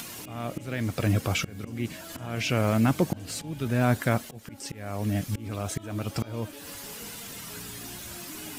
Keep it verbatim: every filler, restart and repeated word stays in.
a zrejme pre ňa pašuje drogy, až napokon súd deáka oficiálne vyhlási za mŕtvého.